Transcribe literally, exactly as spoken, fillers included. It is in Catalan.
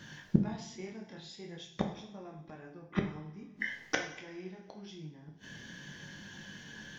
Va ser la tercera esposa de l'emperador Claudi, del que era cosina.